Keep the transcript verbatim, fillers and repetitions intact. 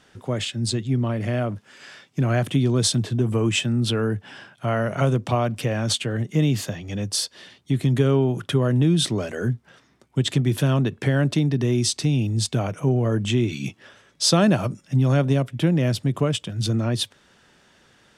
questions that you might have, you know, after you listen to devotions or our other podcast or anything. And it's, you can go to our newsletter, which can be found at parenting todays teens dot org. Sign up and you'll have the opportunity to ask me questions. And I